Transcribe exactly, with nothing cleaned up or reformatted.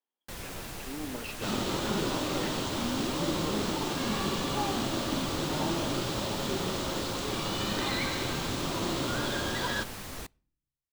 Too much down.